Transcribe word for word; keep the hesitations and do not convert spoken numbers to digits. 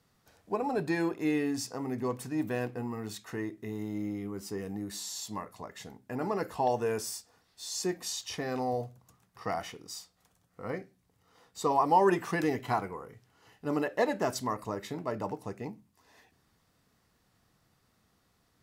What I'm going to do is I'm going to go up to the event and I'm going to just create a, let's say, a new smart collection. And I'm going to call this six channel crashes, right? So I'm already creating a category. And I'm going to edit that smart collection by double clicking.